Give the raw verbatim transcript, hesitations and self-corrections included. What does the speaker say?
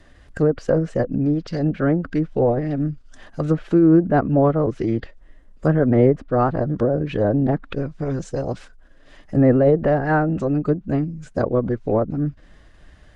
Calypso set meat and drink before him, of the food that mortals eat, but her maids brought ambrosia and nectar for herself, and they laid their hands on the good things that were before them.